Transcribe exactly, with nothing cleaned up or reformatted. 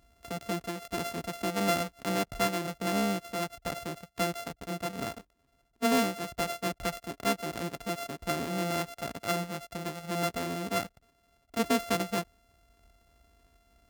They sent their citizens to see the man, and reported with many mutual expressions of friendship and goodwill. The women especially pressed the urgent invitation upon the new master of Amherst to visit her mother in New York, as they said it had